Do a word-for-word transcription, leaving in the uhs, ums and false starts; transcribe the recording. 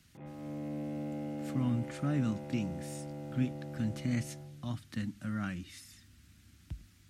From trivial things, great contests often arise.